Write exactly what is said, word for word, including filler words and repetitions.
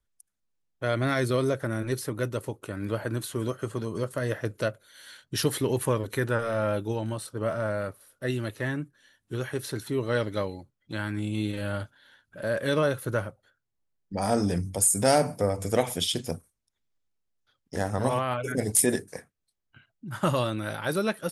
فانا عايز اقول لك انا نفسي بجد افك، يعني الواحد نفسه يروح يفضل يروح في اي حته، يشوف له اوفر كده جوه مصر بقى في اي مكان، يروح يفصل فيه ويغير جو يعني. آه، آه، ايه رايك في دهب؟ معلم، بس ده بتطرح في الشتاء، يعني هنروح اه. نتسلق. اه انا عايز اقول لك